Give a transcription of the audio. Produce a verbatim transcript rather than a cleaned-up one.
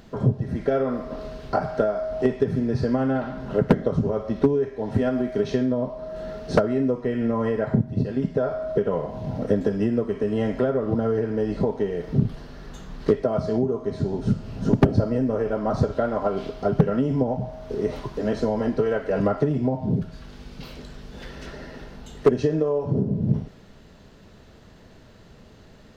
Justificaron hasta este fin de semana respecto a sus actitudes, confiando y creyendo, sabiendo que él no era justicialista, pero entendiendo que tenían claro. Alguna vez él me dijo que, que estaba seguro que sus, sus pensamientos eran más cercanos al, al peronismo, en ese momento era que al macrismo, creyendo